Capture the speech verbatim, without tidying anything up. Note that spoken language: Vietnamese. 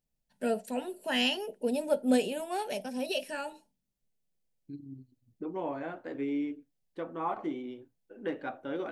rồi phóng khoáng của nhân vật Mỹ luôn á, bạn có thấy vậy không? Ừ, đúng rồi á, tại vì trong đó thì đề cập tới gọi